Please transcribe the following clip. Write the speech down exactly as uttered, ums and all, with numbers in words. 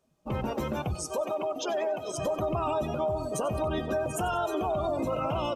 S Bogom oče, s Bogom majkom, zatvorite sa mnom vrat.